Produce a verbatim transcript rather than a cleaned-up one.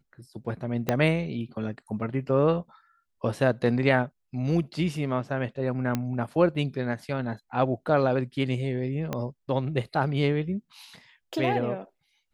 que supuestamente amé y con la que compartí todo, o sea, tendría muchísima, o sea, me estaría una, una fuerte inclinación a, a buscarla, a ver quién es Evelyn o dónde está mi Evelyn, pero, Claro.